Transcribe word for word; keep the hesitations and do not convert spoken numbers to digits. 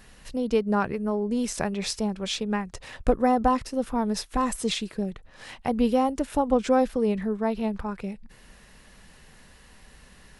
Daphne did not in the least understand what she meant, but ran back to the farm as fast as she could, and began to fumble joyfully in her right-hand pocket.